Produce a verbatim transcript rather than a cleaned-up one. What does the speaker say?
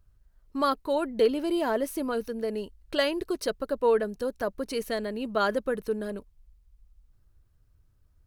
మా code delivery ఆలస్యమవుతుందని క్లయింట్కు చెప్పకపోవడంతో తప్పు చేసానని బాధపడుతున్నాను.